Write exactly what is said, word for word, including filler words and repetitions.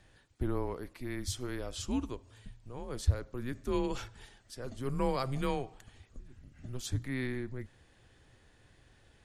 Pero es que eso es absurdo, ¿no? O sea, el proyecto, o sea, yo no, a mí no, no sé qué me...